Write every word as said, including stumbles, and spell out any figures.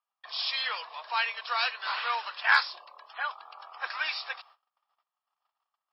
shield while fighting a dragon in the middle of a castle. Hell, at least the